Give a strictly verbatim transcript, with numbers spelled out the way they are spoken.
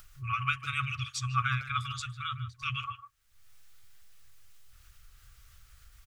والعربيه الثانيه برضه حصل لها حاجه كده، خلاص الفرقه بتطلع بره.